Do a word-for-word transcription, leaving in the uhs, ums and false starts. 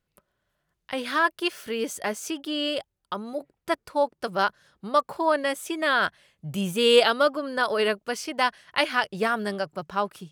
ꯑꯩꯍꯥꯛꯀꯤ ꯐ꯭ꯔꯤꯖ ꯑꯁꯤꯒꯤ ꯑꯃꯨꯛꯇ ꯊꯣꯛꯇꯕ ꯃꯈꯣꯟ ꯑꯁꯤꯅ ꯗꯤ ꯖꯦ ꯑꯃꯒꯨꯝꯅ ꯑꯣꯏꯔꯛꯄꯁꯤꯗ ꯑꯩꯍꯥꯛ ꯌꯥꯝꯅ ꯉꯛꯄ ꯐꯥꯎꯈꯤ ꯫